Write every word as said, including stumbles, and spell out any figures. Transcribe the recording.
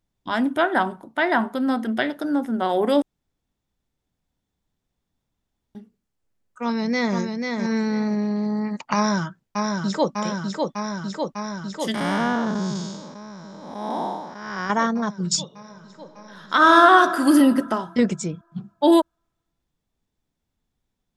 아니, 빨리 안, 끝- 빨리 안 끝나든 빨리 끝나든 나 어려워. 그러면은, 그러면은, 음, 아, 아, 이거 어때? 아, 이거, 아, 이거, 아, 이거 주, 어때? 나라나 도시. 아, 그거 재밌겠다. 여기지? 어,